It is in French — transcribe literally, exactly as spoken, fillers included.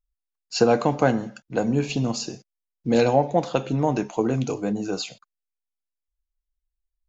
C'est la campagne la mieux financée, mais elle rencontre rapidement des problèmes d'organisation.